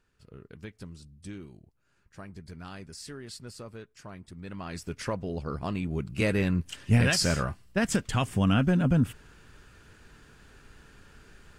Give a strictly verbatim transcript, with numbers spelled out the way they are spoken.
uh, victims do, trying to deny the seriousness of it, trying to minimize the trouble her honey would get in, yeah, et cetera. That's a tough one. I've been, I've been.